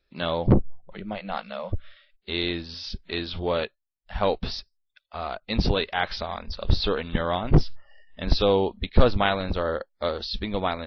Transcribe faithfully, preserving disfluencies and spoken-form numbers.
know, or you might not know, is is what helps uh, insulate axons of certain neurons. And so, because myelins are uh, sphingomyelin